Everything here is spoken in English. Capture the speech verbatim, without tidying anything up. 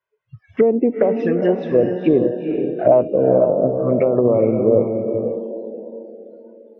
twenty passengers were killed at a hundred World War.